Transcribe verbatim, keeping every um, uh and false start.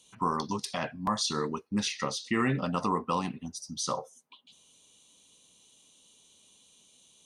Emperor looked at Marsur with mistrust, fearing another rebellion against himself.